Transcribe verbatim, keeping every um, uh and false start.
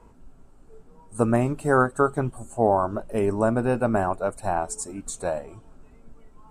The main character can perform a limited amount of tasks each day.